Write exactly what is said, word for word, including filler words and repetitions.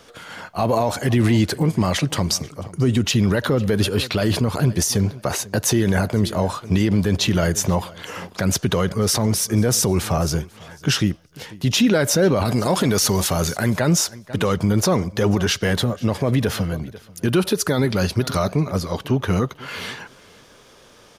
aber auch Eddie Reed und Marshall Thompson. Über Eugene Record werde ich euch gleich noch ein bisschen was erzählen. Er hat nämlich auch neben den G-Lights noch ganz bedeutende Songs in der Soul-Phase geschrieben. Die G-Lights selber hatten auch in der Soul-Phase einen ganz bedeutenden Song. Der wurde später nochmal wiederverwendet. Ihr dürft jetzt gerne gleich mitraten, also auch du, Kirk.